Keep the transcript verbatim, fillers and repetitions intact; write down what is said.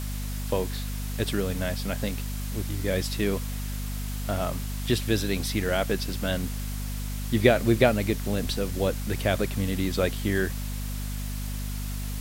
folks. It's really nice, and I think with you guys too. Um, just visiting Cedar Rapids has been, you've got we've gotten a good glimpse of what the Catholic community is like here